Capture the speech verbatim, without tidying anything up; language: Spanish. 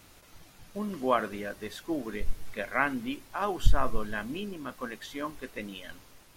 Un guardia descubre que Randy ha usado la mínima conexión que tenían.